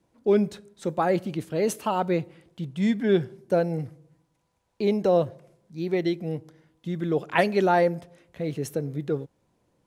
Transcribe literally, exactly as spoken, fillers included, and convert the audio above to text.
Und sobald ich die gefräst habe, die Dübel dann in der jeweiligen Dübelloch eingeleimt, kann ich das dann wieder